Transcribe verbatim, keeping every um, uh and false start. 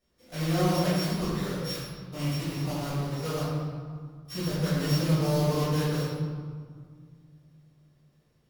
And you know, like super good when you keep going with the, seems like they're missing the ball a little bit.